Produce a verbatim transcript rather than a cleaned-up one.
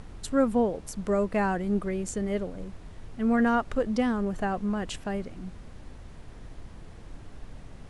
Revolts broke out in Greece and Italy, and were not put down without much fighting.